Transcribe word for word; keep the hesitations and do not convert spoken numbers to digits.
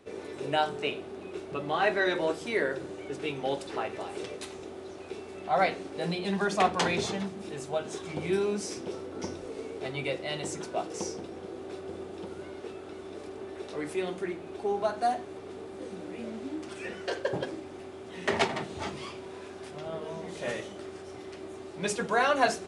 Nothing. But my variable here is being multiplied by. All right, then the inverse operation is what you use, and you get n is six bucks. Are we feeling pretty cool about that? Okay. Mister Brown has